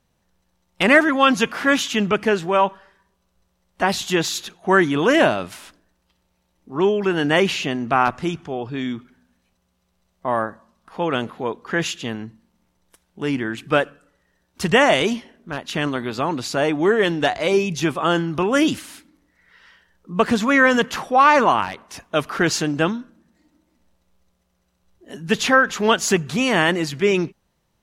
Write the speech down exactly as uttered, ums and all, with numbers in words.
And everyone's a Christian because, well, that's just where you live. Ruled in a nation by people who are quote-unquote Christian leaders. But today, Matt Chandler goes on to say, we're in the age of unbelief because we are in the twilight of Christendom. The church once again is being